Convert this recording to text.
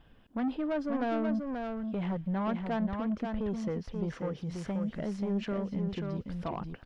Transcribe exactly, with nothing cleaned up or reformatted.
When he was alone, he, was alone, he had not he had gone not twenty paces before he sank as usual into deep thought.